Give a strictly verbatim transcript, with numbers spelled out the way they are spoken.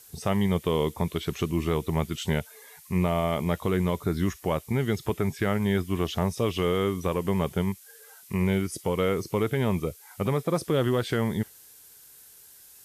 sami, no to konto się przedłuży automatycznie na, na kolejny okres już płatny, więc potencjalnie jest duża szansa, że zarobią na tym spore, spore pieniądze. Natomiast teraz pojawiła się